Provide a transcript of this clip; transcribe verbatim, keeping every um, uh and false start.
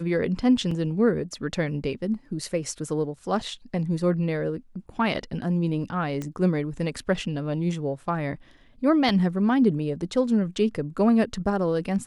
of your intentions and words," returned David, whose face was a little flushed, and whose ordinarily quiet and unmeaning eyes glimmered with an expression of unusual fire. "Your men have reminded me of the children of Jacob going out to battle against